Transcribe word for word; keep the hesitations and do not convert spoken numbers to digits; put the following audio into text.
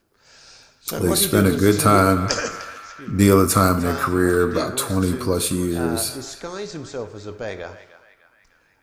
So they spent a good time, deal of time in their career, about twenty plus years. Uh, disguise himself as a beggar